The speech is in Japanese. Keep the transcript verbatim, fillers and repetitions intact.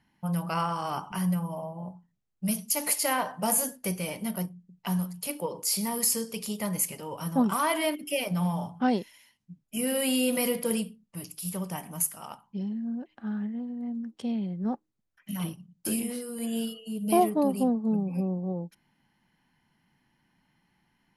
ものが、あの、めちゃくちゃバズってて、なんか、あの、結構品薄って聞いたんですけど、あの、はい。アールエムケー のはい。ユーイーメルトリップって聞いたことありますか？ ユーアールエムケー のリッはい。デプです。ューイーメほうルトリッほうほうほうほうプ。ほう。